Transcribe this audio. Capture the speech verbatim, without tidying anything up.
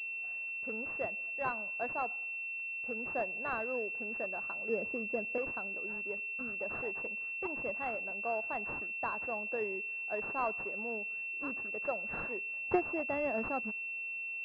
评审，让儿少评审纳入评审的行列，是一件非常有意义的意义的事情，并且它也能够唤起大众对于儿少节目议题的重视。这次担任儿少评